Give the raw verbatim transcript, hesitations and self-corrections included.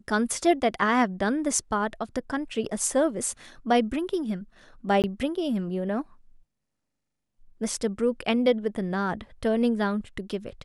Consider that I have done this part of the country a service by bringing him, by bringing him, you know. Mister Brooke ended with a nod, turning round to give it.